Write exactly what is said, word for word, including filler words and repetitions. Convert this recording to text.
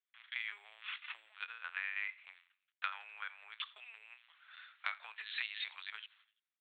viu fuga, né? Então é muito comum acontecer isso. Inclusive, eu